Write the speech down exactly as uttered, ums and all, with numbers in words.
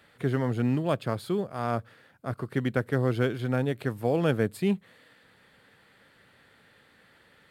keďže mám že nula času a ako keby takého, že, že na nejaké voľné veci